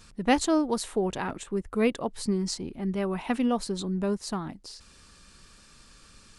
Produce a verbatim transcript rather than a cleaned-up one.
The battle was fought out with great obstinacy, and there were heavy losses on both sides.